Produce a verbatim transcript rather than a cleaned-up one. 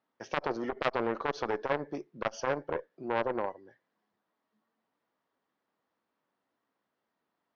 È stato sviluppato nel corso dei tempi da sempre nuove norme.